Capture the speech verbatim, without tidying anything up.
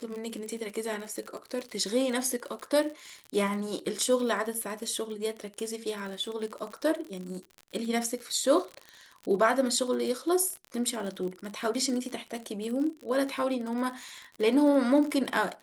طلب منك ان انت تركزي على نفسك اكتر، تشغلي نفسك اكتر. يعني الشغل، عدد ساعات الشغل دي تركزي فيها على شغلك اكتر، يعني الهي نفسك في الشغل، وبعد ما الشغل يخلص تمشي على طول. ما تحاوليش ان انت تحتكي بيهم، ولا تحاولي ان هما، لان هو ممكن